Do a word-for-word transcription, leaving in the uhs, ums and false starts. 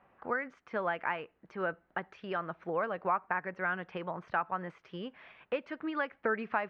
backwards to like I to a, a T on the floor, like walk backwards around a table and stop on this T. It took me like thirty-five